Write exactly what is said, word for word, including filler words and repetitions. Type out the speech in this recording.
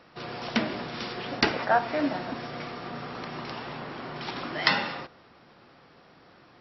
카페인가요? 네.